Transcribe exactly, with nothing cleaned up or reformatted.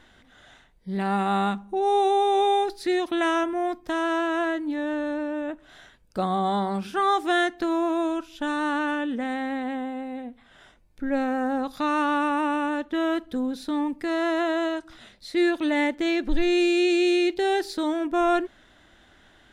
Là-haut sur la montagne, quand Jean vint au chalet, pleura de tout son cœur sur les débris de son bonheur.